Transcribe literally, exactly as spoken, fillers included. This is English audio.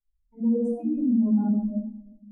and I was thinking more about it.